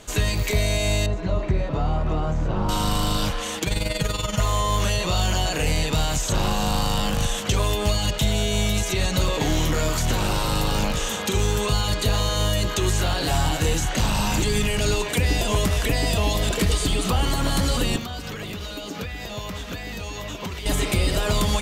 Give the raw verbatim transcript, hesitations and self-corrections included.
Sé qué es lo que va a pasar, pero no me van a rebasar. Yo aquí siendo un rockstar, tú allá en tu sala de estar. Yo dinero lo creo, creo que todos ellos van hablando de más, pero yo no los veo, veo, porque ya se quedaron muy